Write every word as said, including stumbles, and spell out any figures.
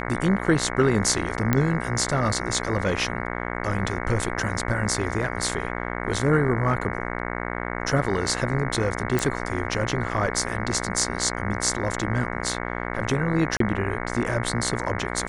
The increased brilliancy of the moon and stars at this elevation, owing to the perfect transparency of the atmosphere, was very remarkable. Travellers, having observed the difficulty of judging heights and distances amidst lofty mountains, have generally attributed it to the absence of objects of